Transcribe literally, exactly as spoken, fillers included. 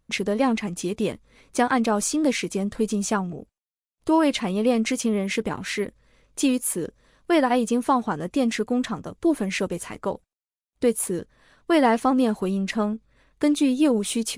持的量产节点，将按照新的时间推进项目。多位产业链知情人士表示，基于此，蔚来已经放缓了电池工厂的部分设备采购。对此，蔚来方面回应称，根据业务需求，